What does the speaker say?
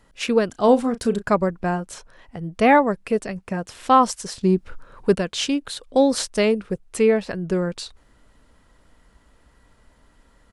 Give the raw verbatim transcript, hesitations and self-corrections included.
She went over to the cupboard bed, and there were Kit and Kat fast asleep, with their cheeks all stained with tears and dirt.